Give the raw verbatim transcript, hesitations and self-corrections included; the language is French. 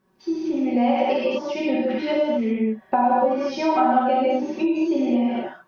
Unicellulaire est constitué de plusieurs cellules, par opposition à un organisme unicellulaire.